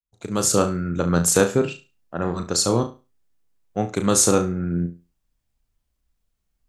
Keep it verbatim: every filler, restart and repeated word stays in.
ممكن مثلا لما نسافر انا وانت سوا، ممكن مثلا